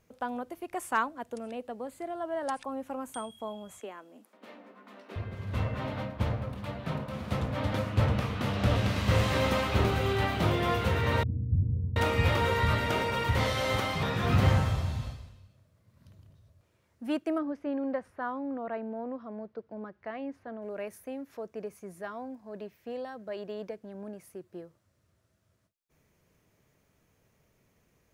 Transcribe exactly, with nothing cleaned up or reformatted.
Botang notificação at tunay tabo sira labala com informação pong siami. Vítima de inundação no Raimono hamutuk umakay sa nuluresim foti decisão hodi fila baididak niya munisipyo.